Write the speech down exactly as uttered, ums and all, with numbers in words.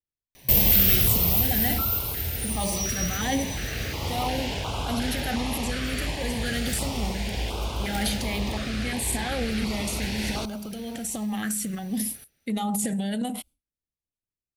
no meio de semana, né? Por causa do trabalho. Então, a gente acaba não fazendo muita coisa durante a semana. E eu acho que aí, para compensar, o universo ele joga toda a lotação máxima no final de semana